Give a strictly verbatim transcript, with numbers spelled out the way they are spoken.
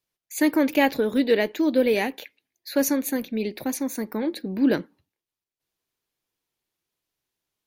cinquante-quatre rue de la Tour d'Oléac, soixante-cinq mille trois cent cinquante Boulins